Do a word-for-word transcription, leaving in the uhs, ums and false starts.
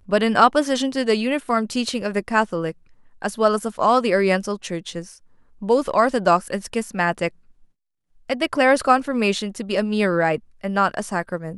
but in opposition to the uniform teaching of the Catholic, as well as of all the Oriental churches, both Orthodox and Schismatic. It declares confirmation to be a mere rite and not a sacrament.